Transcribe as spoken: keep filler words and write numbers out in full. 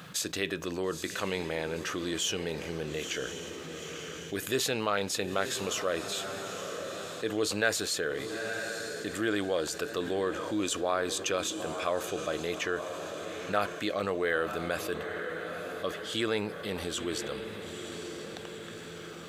sedated the Lord becoming man and truly assuming human nature. With this in mind, Saint Maximus writes, "It was necessary, it really was, that the Lord, who is wise, just, and powerful by nature, not be unaware of the method of healing in his wisdom.